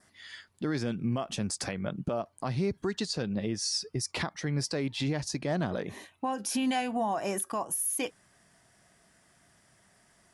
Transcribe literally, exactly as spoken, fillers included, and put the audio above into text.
There isn't much entertainment, but I hear Bridgerton is is capturing the stage yet again, Ali. Well, do you know what? It's got six...